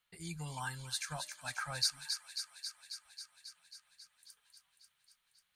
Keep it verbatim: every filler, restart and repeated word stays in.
The Eagle line was dropped by Chrysler.